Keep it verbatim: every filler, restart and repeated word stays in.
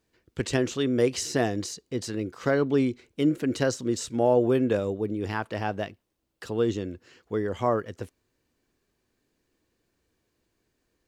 potentially makes sense. It's an incredibly infinitesimally small window when you have to have that collision where your heart at the